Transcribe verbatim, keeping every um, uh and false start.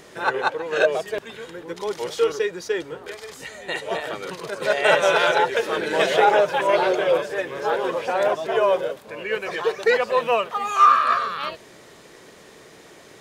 The coach for sure say the same, huh?